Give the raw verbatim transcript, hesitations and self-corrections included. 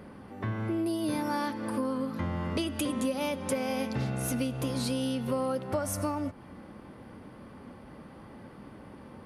Nije lako biti dijete, sviti život po svom